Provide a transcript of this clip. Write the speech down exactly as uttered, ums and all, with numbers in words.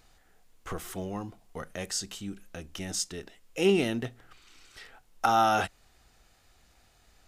perform or execute against it. And uh,